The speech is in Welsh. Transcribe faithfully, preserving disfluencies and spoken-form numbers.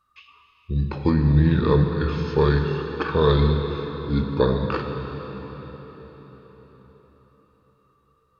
yn poeni am effaith cau eu banc.